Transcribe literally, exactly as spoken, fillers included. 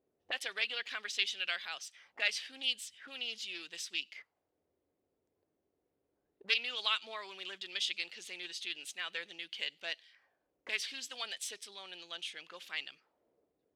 That's a regular conversation at our house. Guys, who needs who needs you this week? They knew a lot more when we lived in Michigan because they knew the students. Now they're the new kid. But guys, who's the one that sits alone in the lunchroom? Go find them.